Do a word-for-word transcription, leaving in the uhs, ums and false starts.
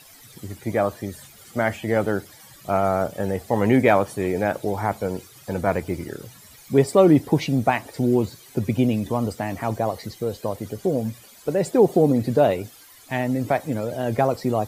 the two galaxies smash together, uh, and they form a new galaxy, and that will happen in about a giga year. We're slowly pushing back towards the beginning to understand how galaxies first started to form, but they're still forming today. And in fact, you know, a galaxy like